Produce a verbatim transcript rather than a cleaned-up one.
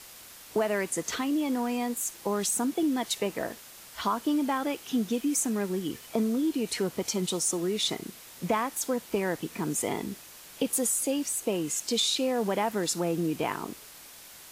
Whether it's a tiny annoyance or something much bigger, talking about it can give you some relief and lead you to a potential solution. That's where therapy comes in. It's a safe space to share whatever's weighing you down.